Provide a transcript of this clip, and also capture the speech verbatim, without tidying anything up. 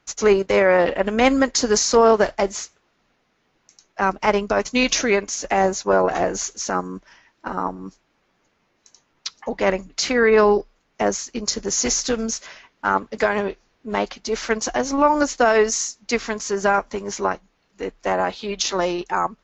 they're an amendment to the soil that adds um, adding both nutrients as well as some um, organic material as into the systems, um, are going to make a difference, as long as those differences aren't things like that, that are hugely um,